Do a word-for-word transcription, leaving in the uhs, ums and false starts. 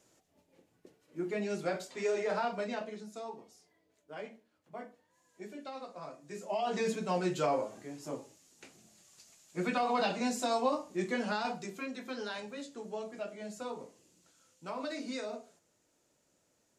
You can use WebSphere. You have many application servers, right? But if we talk about this, all deals with normally Java. Okay, so if we talk about application server, you can have different different language to work with application server. Normally here,